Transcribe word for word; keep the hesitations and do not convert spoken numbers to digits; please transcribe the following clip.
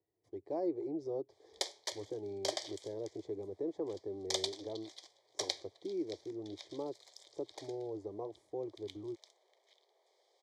אפריקאי, ועם זאת, כמו שאני מתאר לעצמי שגם אתם שמעתם, גם צרפתי, ואפילו נשמע קצת כמו זמר פולק ובלוז.